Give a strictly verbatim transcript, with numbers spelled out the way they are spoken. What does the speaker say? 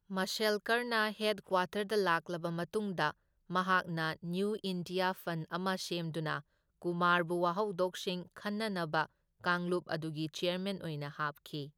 ꯃꯥꯁꯦꯜꯀꯔꯅ ꯍꯦꯗꯀ꯭ꯋꯥꯇꯔꯗ ꯂꯥꯛꯂꯕ ꯃꯇꯨꯡꯗ ꯃꯍꯥꯛꯅ ꯅꯤꯎ ꯏꯟꯗꯤꯌꯥ ꯐꯟ ꯑꯃ ꯁꯦꯝꯗꯨꯅ ꯀꯨꯃꯥꯔꯕꯨ ꯋꯥꯍꯧꯗꯣꯛꯁꯤꯡ ꯈꯟꯅꯅꯕ ꯀꯥꯡꯂꯨꯞ ꯑꯗꯨꯒꯤ ꯆꯦꯌꯔꯃꯦꯟ ꯑꯣꯏꯅ ꯍꯥꯞꯈꯤ꯫